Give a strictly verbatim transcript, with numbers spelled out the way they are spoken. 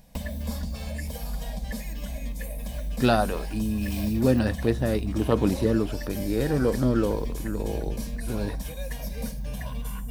Claro, y bueno, después eh, incluso al policía lo suspendieron, lo, no, lo, lo, lo